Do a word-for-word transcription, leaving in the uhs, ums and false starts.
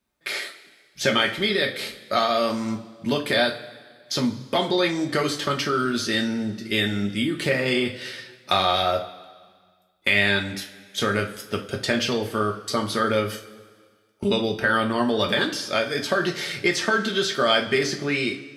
semi-comedic um, look at some bumbling ghost hunters in in the U K, uh, and sort of the potential for some sort of global paranormal event. Uh, it's hard to it's hard to describe. Basically,